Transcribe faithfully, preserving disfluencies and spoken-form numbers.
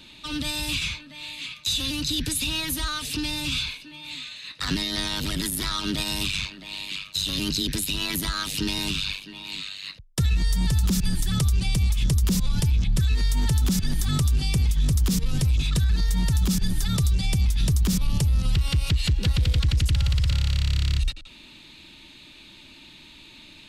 Can't keep his hands off me. I'm in love with a zombie. Can't keep his hands off me. I'm in love with a zombie. Boy, I'm in love with a zombie. Boy, I'm in love with a zombie. Boy, but